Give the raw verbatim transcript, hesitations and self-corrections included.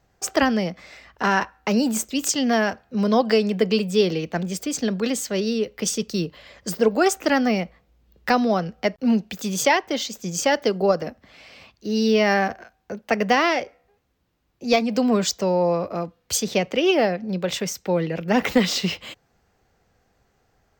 стороны, они действительно многое не доглядели, и там действительно были свои косяки. С другой стороны, камон, это пятидесятые, шестидесятые годы. И тогда я не думаю, что психиатрия, небольшой спойлер, да, к нашей